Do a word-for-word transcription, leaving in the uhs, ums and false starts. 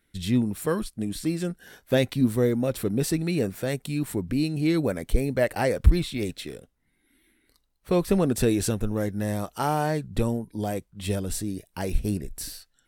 June first, new season. Thank you very much for missing me, and thank you for being here when I came back. I appreciate you. Folks, I'm going to tell you something right now. I don't like jealousy. I hate it.